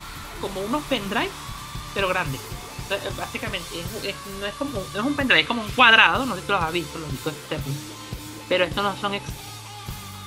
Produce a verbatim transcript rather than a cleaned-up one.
como unos pendrive, pero grandes. Entonces, básicamente, es, es, no es como es un pendrive, es como un cuadrado, no sé si tú los has visto, los discos Staples, pero estos no son